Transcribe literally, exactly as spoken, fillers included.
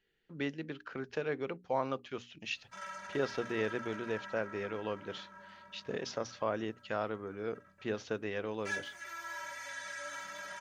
belli bir kritere göre puanlatıyorsun işte. Piyasa değeri bölü defter değeri olabilir. İşte esas faaliyet karı bölü piyasa değeri olabilir.